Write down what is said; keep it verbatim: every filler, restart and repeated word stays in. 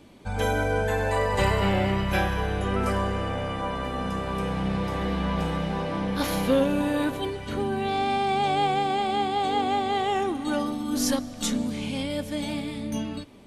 A fervent prayer rose up to heaven.